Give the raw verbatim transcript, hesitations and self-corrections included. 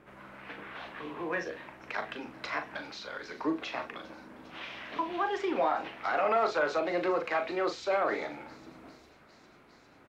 Who, who is it? Captain Tapman, sir. He's a group chaplain. Well, what does he want? I don't know, sir. Something to do with Captain Yossarian.